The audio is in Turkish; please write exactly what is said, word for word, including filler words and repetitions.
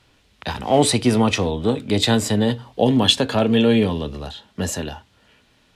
Yani on sekiz maç oldu. Geçen sene on maçta Carmelo'yu yolladılar mesela.